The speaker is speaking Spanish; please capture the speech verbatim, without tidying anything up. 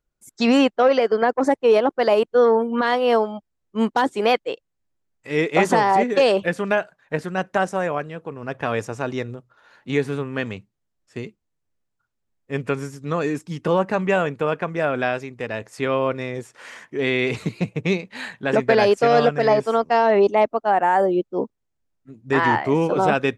Skibidi Toilet, una cosa que veían los peladitos, un man en un, un patinete. Eh, O eso, sea, sí, eh, ¿qué? es una, es una taza de baño con una cabeza saliendo y eso es un meme, ¿sí? Entonces, no, es, y todo ha cambiado, en todo ha cambiado, las interacciones, eh, las Los peladitos, los peladitos interacciones no acaban de vivir la época dorada de YouTube. de Ah, YouTube, eso o no. sea, de